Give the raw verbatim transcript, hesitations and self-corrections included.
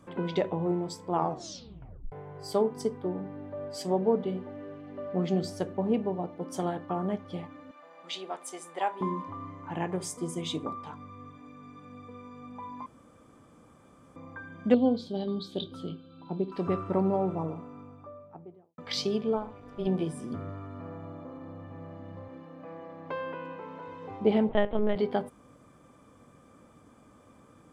už jde o hojnost lásky, soucitu, svobody, možnost se pohybovat po celé planetě, užívat si zdraví a radosti ze života. Dovol svému srdci, aby k tobě promlouvalo, aby dal křídla tvým vizím. Během této meditace